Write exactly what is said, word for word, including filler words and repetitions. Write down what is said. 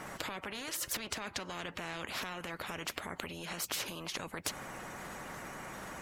properties. So we talked a lot about how their cottage property has changed over time.